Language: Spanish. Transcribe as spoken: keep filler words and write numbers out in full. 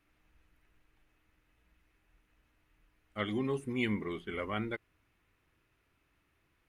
Algunos miembros de la banda